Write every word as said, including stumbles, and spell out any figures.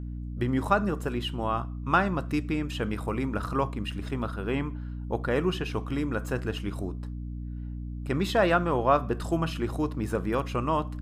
במיוחד נרצה לשמוע מהם הטיפים שהם יכולים לחלוק עם שליחים אחרים או כאלו ששוקלים לצאת לשליחות. כמי שהיה מעורב בתחום השליחות מזוויות שונות,